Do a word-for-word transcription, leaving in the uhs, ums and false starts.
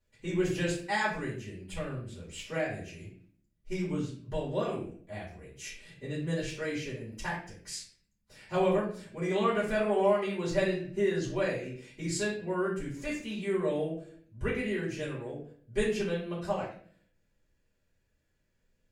He was just average in terms of strategy. He was below average in administration and tactics. However, when he learned a federal army was headed his way, he sent word to fifty-year-old Brigadier General Benjamin McCulloch